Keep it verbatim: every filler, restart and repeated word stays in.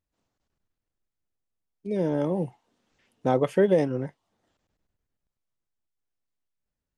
Não, na água fervendo, né?